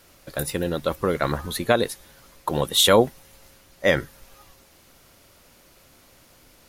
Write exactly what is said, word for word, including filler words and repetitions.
la canción en otros programas musicales, como The Show, M!